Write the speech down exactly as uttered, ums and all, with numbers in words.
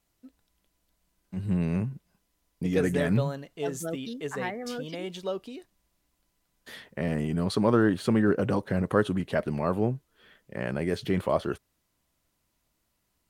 Mm-hmm. Yet again, their villain is the is a teenage Loki. And you know, some other some of your adult counterparts would be Captain Marvel, and I guess Jane Foster.